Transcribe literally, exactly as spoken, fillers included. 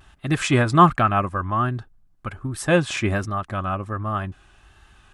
And if she has not gone out of her mind, but who says she has not gone out of her mind?